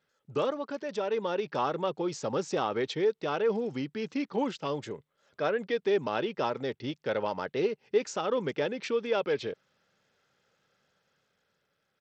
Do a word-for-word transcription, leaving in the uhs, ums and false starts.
દર વખતે જ્યારે મારી કારમાં કોઈ સમસ્યા આવે છે, ત્યારે હું વી.પી.થી ખુશ થાઉં છું, કારણ કે તે મારી કારને ઠીક કરવા માટે એક સારો મિકેનિક શોધી આપે છે.